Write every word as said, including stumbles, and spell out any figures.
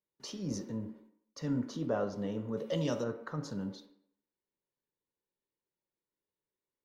T's in Tim Tebow's name with any other consonant.